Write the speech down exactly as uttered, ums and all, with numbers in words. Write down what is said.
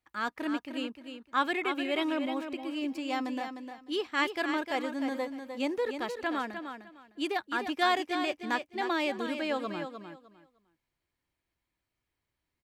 ആക്രമിക്കുകയും അവരുടെ വിവരങ്ങൾ മോഷ്ടിക്കുകയും ചെയ്യാമെന്ന് ഈ ഹാക്കർമാർ കരുതുന്നത് എന്തൊരു കഷ്ടമാണ്! ഇത് അധികാരത്തിന്റെ നഗ്നമായ ദുരുപയോഗമാണ്.